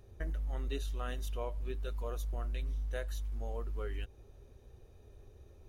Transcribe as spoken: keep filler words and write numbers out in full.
Content on this line stopped with the corresponding text mode version.